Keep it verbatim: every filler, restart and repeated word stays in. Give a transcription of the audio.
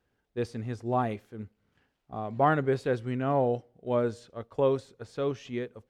this in his life. And uh, Barnabas, as we know, was a close associate of